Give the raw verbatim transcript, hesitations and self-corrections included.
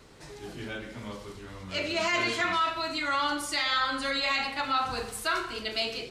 If you had to come up with your own. If you had to come up with your own sounds, or you had to come up with something to make it